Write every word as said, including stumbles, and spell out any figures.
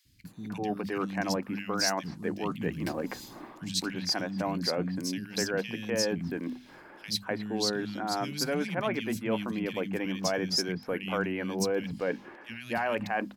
cool, but they were kind of like these burnouts that worked at, you know, like we're just kind of selling drugs and cigarettes to kids and high schoolers. Um, so that was kind of like a big deal for me of like getting invited to this like party in the woods. But yeah, I like had